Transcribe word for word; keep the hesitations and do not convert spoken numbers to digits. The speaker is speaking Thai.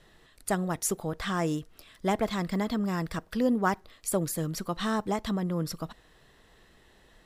จังหวัดสุโขทัยและประธานคณะทำงานขับเคลื่อนวัดส่งเสริมสุขภาพและธรรมนูญสุขภาพ